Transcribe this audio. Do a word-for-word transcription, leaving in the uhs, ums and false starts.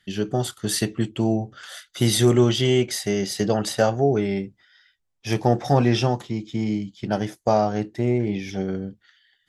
Je pense que c'est plutôt physiologique, c'est, c'est dans le cerveau et je comprends les gens qui, qui, qui n'arrivent pas à arrêter et je,